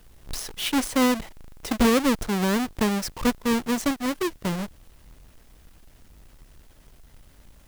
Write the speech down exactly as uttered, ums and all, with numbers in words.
She said, to be able to learn things quickly isn't everything.